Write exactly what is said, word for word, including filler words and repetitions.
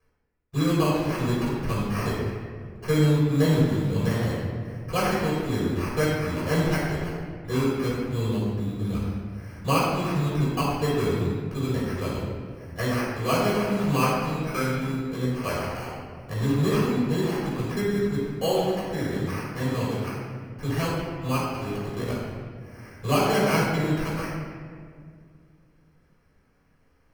通話すると感じて、その年数の中、誰というスペックに選択する別の目的が、Martin to update to the next level, and whatever Martin presents in his life, and his mission is to contribute with all experience and knowledge to help Martin to get up. Roger has been